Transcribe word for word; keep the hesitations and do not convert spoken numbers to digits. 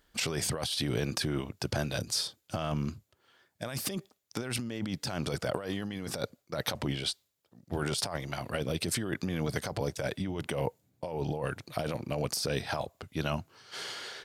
actually thrust you into dependence. Um, and I think there's maybe times like that, right? You're meeting with that, that couple you just were just talking about, right? Like if you were meeting with a couple like that, you would go, oh Lord, I don't know what to say, help, you know?